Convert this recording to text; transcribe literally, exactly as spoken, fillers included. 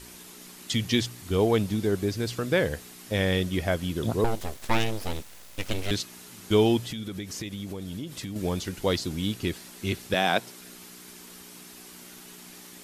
to just go and do their business from there. And you have either roads or trains, and you can just go to the big city when you need to, once or twice a week, if if that.